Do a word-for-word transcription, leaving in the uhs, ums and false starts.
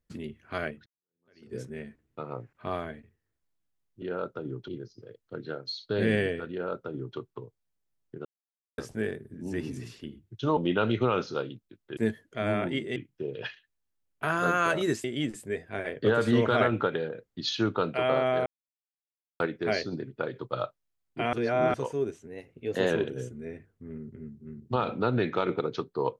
に、はい。いいですね。ね。ははい。い。イタリアあたりをちょっといいですね。やっぱりじゃあ、スペイン、イタええリアあたりをちょっと、ですね。ぜひぜうん。ひ。うちの南フランスがいいって言って、で、あー、いうんって言っい、て、なんああ、いいか、ですね。いいですね。はい。エア私も、ビーかなんはい。かでいっしゅうかんとか部屋あ借りてあ、はい。住んでみたいとか言っああ、て、それ、ああ、そうそうですね。良さそうですええね。うんうんうんうまあ、ん。何年かあるからちょっと